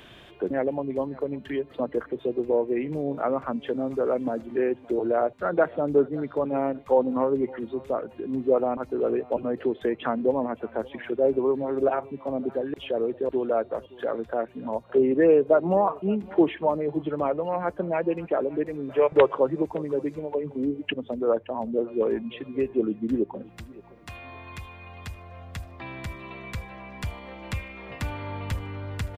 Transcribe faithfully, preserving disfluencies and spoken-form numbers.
الان ما نگاه میکنیم توی قسمت اقتصاد واقعیمون الان همچنان دارن مجلس دولت دارن دست اندازی میکنن، قانون‌ها رو یک روزه میذارن، حتی برای قانون‌های توسعه چندم هم حتی تصویب شده رو دوباره ما رو لغو میکنن به دلیل شرایط دولت و شرایط تحریم‌ها غیره. و ما این پشتوانه حضور مردم رو حتی نداریم که الان بریم اونجا دادخواهی بکنیم و بگیم آقا این حقوقی که مثلا دولت تمام‌دار ضایع میشه دیگه جلوگیری بکنیم.